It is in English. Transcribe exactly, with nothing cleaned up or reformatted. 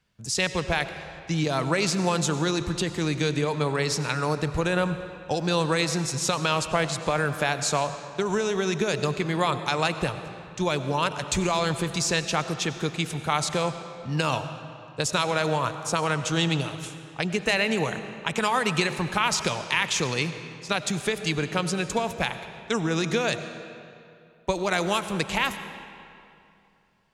The sampler pack, the uh, raisin ones are really particularly good. The oatmeal raisin, I don't know what they put in them. Oatmeal and raisins and something else, probably just butter and fat and salt. They're really, really good. Don't get me wrong. I like them. Do I want a two dollars and fifty cent chocolate chip cookie from Costco? No. That's not what I want. It's not what I'm dreaming of. I can get that anywhere. I can already get it from Costco, actually. It's not two fifty, but it comes in a twelve pack. They're really good. But what I want from the cafe